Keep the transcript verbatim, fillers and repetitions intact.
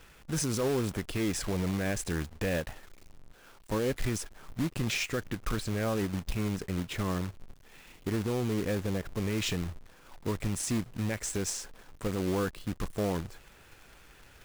This is always the case when the master is dead, for if his reconstructed personality retains any charm, it is only as an explanation or conceived nexus for the work he performed.